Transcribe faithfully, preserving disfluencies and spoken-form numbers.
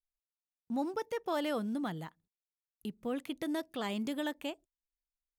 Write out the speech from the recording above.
മുമ്പത്തെ പോലെ ഒന്നുമല്ല. ഇപ്പോൾ കിട്ടുന്ന ക്ലയന്റുകളൊക്കെ